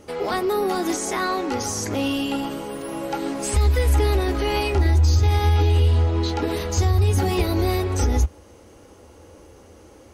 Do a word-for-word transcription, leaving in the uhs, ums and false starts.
When the world is sound asleep, something's gonna bring the change. Journeys we are meant to